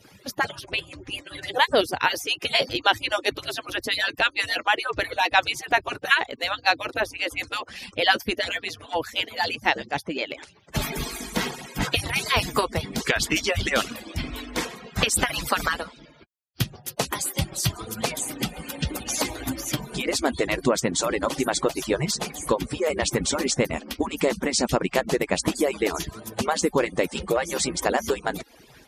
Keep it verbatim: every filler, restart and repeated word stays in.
hasta los veintinueve grados, así que imagino que todos hemos hecho ya el cambio de armario, pero la camiseta corta, de manga corta, sigue siendo el outfit ahora mismo generalizado en Castilla y León. Herrera en COPE. Castilla y León. Estar informado. ¿Quieres mantener tu ascensor en óptimas condiciones? Confía en Ascensores Cener, única empresa fabricante de Castilla y León. Más de cuarenta y cinco años instalando y manteniendo.